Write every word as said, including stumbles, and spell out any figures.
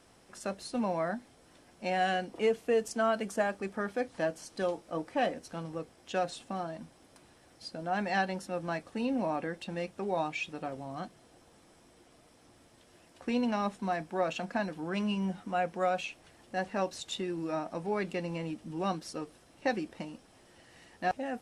Mix up some more, and if it's not exactly perfect, that's still okay. It's going to look just fine. So now I'm adding some of my clean water to make the wash that I want. Cleaning off my brush, I'm kind of wringing my brush. That helps to uh, avoid getting any lumps of heavy paint. Now I have